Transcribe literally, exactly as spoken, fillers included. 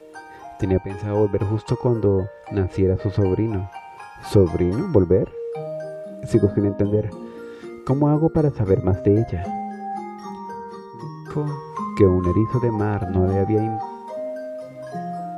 Tenía pensado volver justo cuando naciera su sobrino. ¿Sobrino? ¿Volver? Sigo sin entender. ¿Cómo hago para saber más de ella? Dijo que un erizo de mar no le había